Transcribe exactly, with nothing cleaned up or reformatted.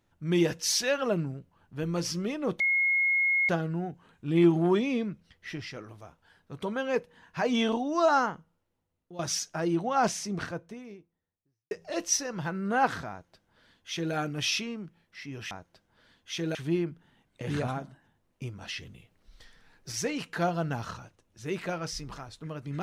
מייצר לנו ומזמין אותנו לאירועים של שלווה. זאת אומרת, האירוע, האירוע השמחתי, זה עצם הנחת של האנשים שיושבת, שיושבים אחד עם השני. זה עיקר הנחת, זה עיקר השמחה. זאת אומרת, ממה